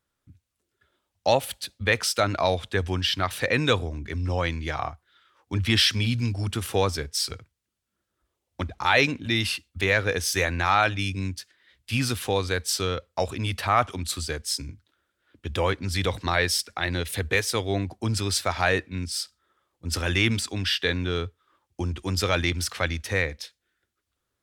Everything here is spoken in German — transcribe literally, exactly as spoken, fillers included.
Oft wächst dann auch der Wunsch nach Veränderung im neuen Jahr und wir schmieden gute Vorsätze. Und eigentlich wäre es sehr naheliegend, diese Vorsätze auch in die Tat umzusetzen. Bedeuten sie doch meist eine Verbesserung unseres Verhaltens, unserer Lebensumstände und unserer Lebensqualität.